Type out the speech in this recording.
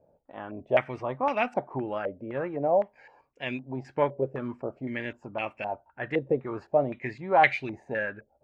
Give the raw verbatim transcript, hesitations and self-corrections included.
And Jeff was like, oh, that's a cool idea, you know? And we spoke with him for a few minutes about that. I did think it was funny because you actually said,